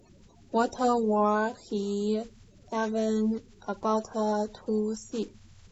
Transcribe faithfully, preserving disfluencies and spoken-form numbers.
What were he even about to say?